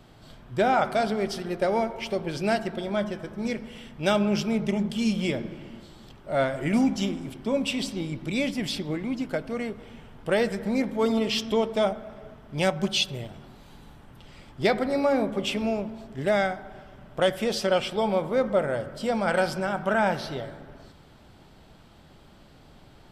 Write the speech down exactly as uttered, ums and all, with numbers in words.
Да, оказывается, для того, чтобы знать и понимать этот мир, нам нужны другие э, люди, и в том числе и прежде всего люди, которые про этот мир поняли что-то необычное. Я понимаю, почему для профессора Шломо Вебера тема разнообразия